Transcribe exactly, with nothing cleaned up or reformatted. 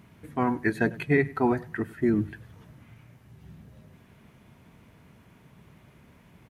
A waveform is a K-covector field.